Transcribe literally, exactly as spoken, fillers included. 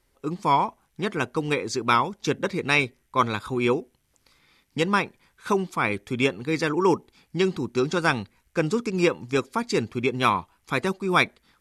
ứng phó, nhất là công nghệ dự báo trượt đất hiện nay còn là khâu yếu. Nhấn mạnh không phải thủy điện gây ra lũ lụt, nhưng Thủ tướng cho rằng cần rút kinh nghiệm việc phát triển thủy điện nhỏ phải theo quy hoạch,